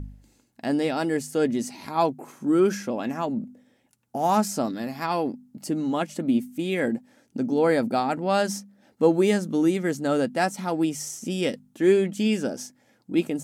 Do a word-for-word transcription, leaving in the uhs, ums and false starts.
And they understood just how crucial and how awesome and how too much to be feared the glory of God was. But we as believers know that that's how we see it through Jesus. We can